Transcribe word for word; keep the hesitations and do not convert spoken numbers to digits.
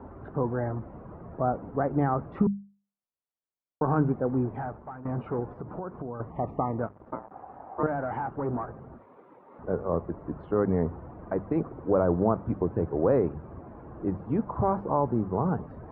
program, but right now two four hundred that we have financial support for have signed up. We're at our halfway mark. That's oh, it's extraordinary. I think what I want people to take away is you cross all these lines.